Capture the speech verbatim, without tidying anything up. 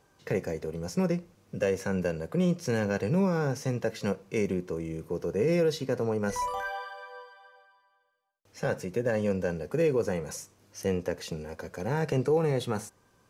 しっかり書いておりますので、だいさん段落につながるのは選択肢の エル ということでよろしいかと思います。さあ続いてだいよん段落でございます。選択肢の中から検討をお願いします。